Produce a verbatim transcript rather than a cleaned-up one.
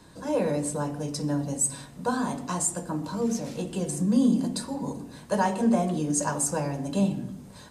The player is likely to notice, but as the composer, it gives me a tool that I can then use elsewhere in the game.